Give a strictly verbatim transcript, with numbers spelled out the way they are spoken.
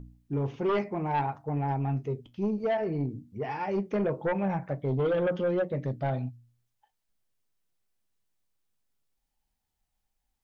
lo fríes con la, con la mantequilla y ya ahí te lo comes hasta que llegue el otro día que te paguen.